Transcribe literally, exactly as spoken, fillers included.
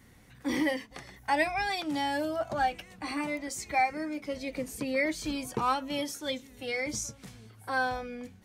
I don't really know like how to describe her because you can see her. She's obviously fierce. Um,